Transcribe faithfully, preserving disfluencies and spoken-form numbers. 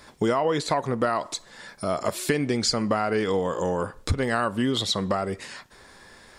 We're always talking about uh, offending somebody or, or putting our views on somebody.